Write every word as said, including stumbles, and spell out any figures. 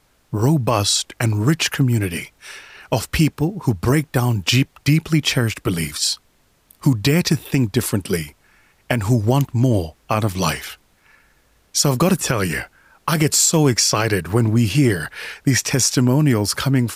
robust, and rich community of people who break down deep, deeply cherished beliefs, who dare to think differently, and who want more out of life. So I've got to tell you, I get so excited when we hear these testimonials coming